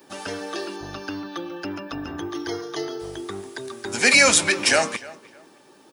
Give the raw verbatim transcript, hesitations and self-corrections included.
The video's a bit jumpy.